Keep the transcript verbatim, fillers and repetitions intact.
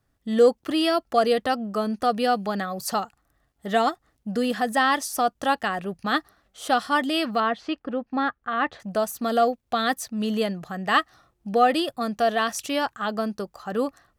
लोकप्रिय पर्यटक गन्तव्य बनाउँछ र दुई हजार सत्रका रूपमा सहरले वार्षिक रूपमा आठ दशमलव पाँच मिलियनभन्दा बढी अन्तर्राष्ट्रिय आगन्तुकहरू